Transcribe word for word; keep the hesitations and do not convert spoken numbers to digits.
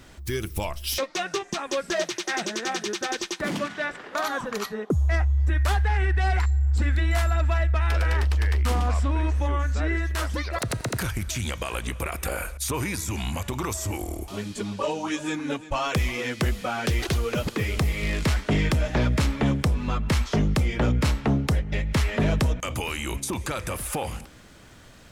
Ter Forte. Eu canto pra você, é realidade que acontece lá na C D T. É, se bota ideia, se vir ela vai balar. Nosso bonde não fica. Carretinha Bala de Prata, Sorriso, Mato Grosso. When Timbo is in the party, everybody put up their hands. I get a half a mil for my beats, you get a couple. Apoio Sucata Forte.